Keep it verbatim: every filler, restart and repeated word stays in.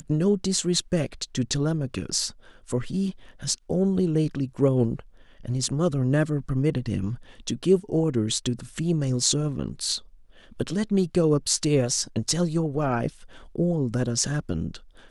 no disrespect to Telemachus, for he has only lately grown, and his mother never permitted him to give orders to the female servants. But let me go upstairs and tell your wife all that has happened,